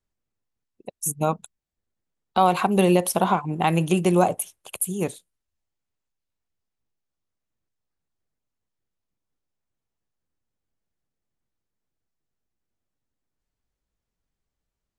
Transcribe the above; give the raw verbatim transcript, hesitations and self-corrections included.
بالظبط. اه الحمد لله بصراحة عن عن الجيل دلوقتي كتير.